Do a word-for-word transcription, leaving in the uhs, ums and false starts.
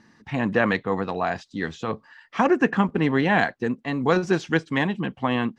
pandemic over the last year. So how did the company react? And, and was this risk management plan